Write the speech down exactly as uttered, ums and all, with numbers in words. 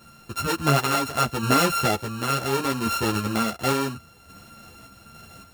to take my eyes off of myself and my own understanding and my own